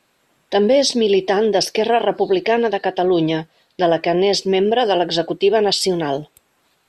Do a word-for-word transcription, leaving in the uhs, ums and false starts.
També és militant d'Esquerra Republicana de Catalunya, de la que n'és membre de l'executiva nacional.